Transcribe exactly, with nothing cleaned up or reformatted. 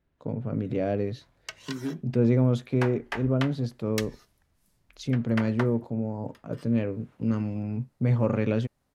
con familiares. Ujú. Entonces digamos que el baloncesto siempre me ayudó como a tener un- una m- mejor relación.